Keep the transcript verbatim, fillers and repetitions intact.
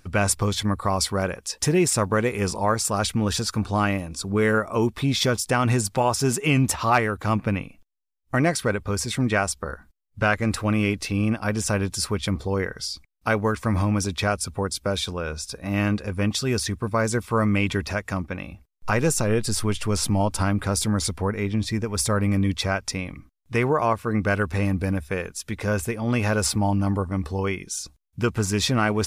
Best post from across Reddit. Today's subreddit is r slash malicious compliance, where O P shuts down his boss's entire company. Our next Reddit post is from Jasper. Back in twenty eighteen, I decided to switch employers. I worked from home as a chat support specialist and eventually a supervisor for a major tech company. I decided to switch to a small-time customer support agency that was starting a new chat team. They were offering better pay and benefits because they only had a small number of employees. The position I was